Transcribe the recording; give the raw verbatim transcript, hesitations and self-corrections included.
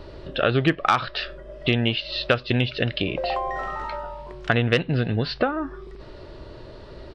Also gib acht, dir nichts, dass dir nichts entgeht. An den Wänden sind Muster?